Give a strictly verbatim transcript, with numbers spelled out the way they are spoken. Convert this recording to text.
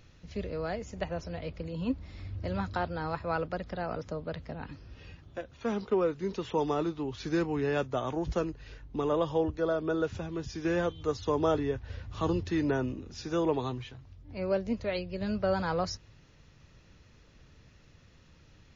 fir ay saddexdaas nooc ay kala yihiin ilmaha qaarna wax waa la bari karaa waa la tababari karaa fahamka waalidiinta Soomaalidu sidee buu yahay hadda aruurtan ma la hawlgalaa ma la fahma sidee hadda Soomaaliya xaruntiinan sidee ula macaamisha ee waalidiintu ay gelin badan loo